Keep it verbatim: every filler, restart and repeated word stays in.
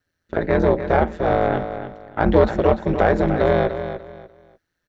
في اجازه وبتاع، فعندي وقت فراغ كنت عايز املاه